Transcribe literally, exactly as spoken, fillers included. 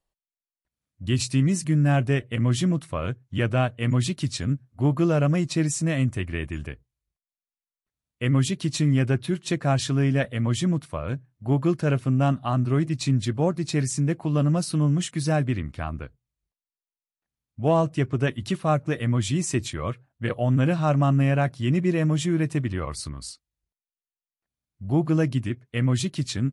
Geçtiğimiz günlerde Emoji Mutfağı ya da Emoji Kitchen, Google arama içerisine entegre edildi. Emoji Kitchen ya da Türkçe karşılığıyla Emoji Mutfağı, Google tarafından Android için Gboard içerisinde kullanıma sunulmuş güzel bir imkandı. Bu altyapıda iki farklı emojiyi seçiyor ve onları harmanlayarak yeni bir emoji üretebiliyorsunuz. Google'a gidip Emoji Kitchen